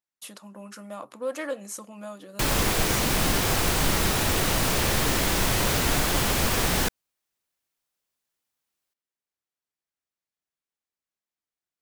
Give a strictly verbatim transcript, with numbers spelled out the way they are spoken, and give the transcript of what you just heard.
趋同中之妙。不过这个你似乎没有觉得。